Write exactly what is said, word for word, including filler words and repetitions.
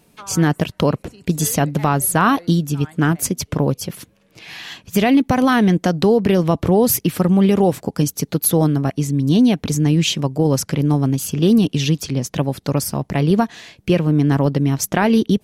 Сенатор Торп пятьдесят два за и девятнадцать против. Федеральный парламент одобрил вопрос и формулировку конституционного изменения, признающего голос коренного населения и жителей островов Торресового пролива первыми народами Австралии и